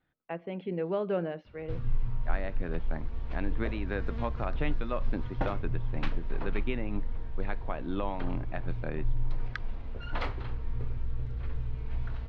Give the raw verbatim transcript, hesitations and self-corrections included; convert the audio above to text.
I think, you know, well done us, really. I echo this, thanks. And it's really, the, the podcast changed a lot since we started this thing, because at the beginning, we had quite long episodes.